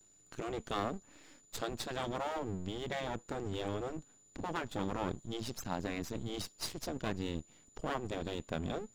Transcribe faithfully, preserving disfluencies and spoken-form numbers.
그러니까 전체적으로 미래의 어떤 예언은 포괄적으로 이십사 장에서 이십칠 장까지 포함되어져 있다면